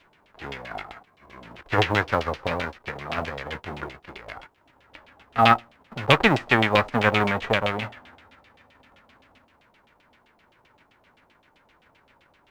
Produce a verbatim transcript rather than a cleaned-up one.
Rozumieťa zo Slovenskej mladej republiky. A dokedy ste vy vlastne verili Mečiarovi?